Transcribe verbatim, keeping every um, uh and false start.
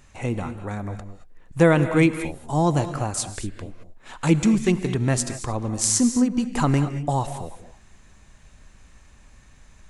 Haydock rattled. They're ungrateful, all that class of people. I do think the domestic problem is simply becoming awful.